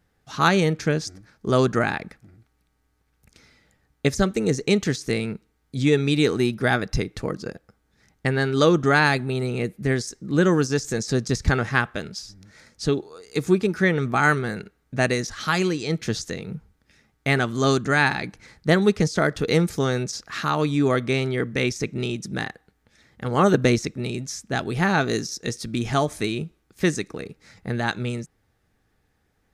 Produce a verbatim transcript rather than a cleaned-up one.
high interest, mm-hmm. low drag. Mm-hmm. If something is interesting, you immediately gravitate towards it. And then low drag, meaning it, there's little resistance, so it just kind of happens. Mm-hmm. So if we can create an environment that is highly interesting and of low drag, then we can start to influence how you are getting your basic needs met. And one of the basic needs that we have is, is to be healthy physically. And that means